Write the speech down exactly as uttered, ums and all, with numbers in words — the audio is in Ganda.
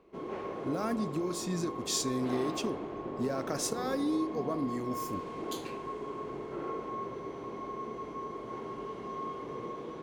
Langi gy'osiize ku kisenge ekyo ya kasaayi oba mmyufu?